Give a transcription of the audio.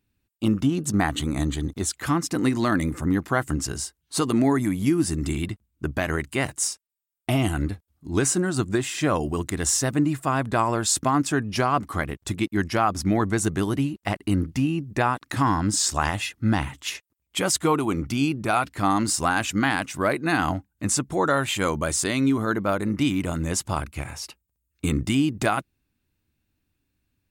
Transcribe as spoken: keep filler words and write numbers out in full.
Indeed's matching engine is constantly learning from your preferences, so the more you use Indeed, the better it gets. And listeners of this show will get a seventy-five dollars sponsored job credit to get your jobs more visibility at Indeed.com slash match. Just go to Indeed.com slash match right now and support our show by saying you heard about Indeed on this podcast. Indeed.